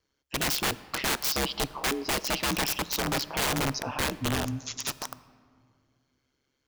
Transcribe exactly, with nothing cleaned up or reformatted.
Es wird plötzlich die grundsätzliche Unterstützung des Parlaments erhalten haben.